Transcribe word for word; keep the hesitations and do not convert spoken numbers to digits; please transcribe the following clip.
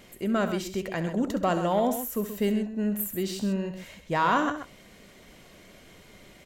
Es ist immer wichtig, eine gute Balance zu finden zwischen, ja,